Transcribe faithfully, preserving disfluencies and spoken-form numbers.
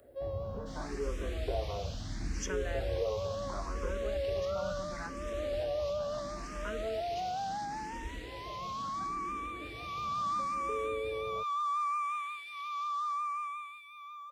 Przelewu. Albo jakiegoś małego doradcy. Albo jakieś...